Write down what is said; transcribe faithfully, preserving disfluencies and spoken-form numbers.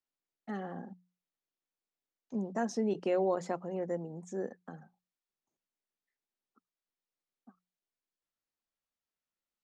嗯。嗯，当时你给我小朋友的名字，嗯。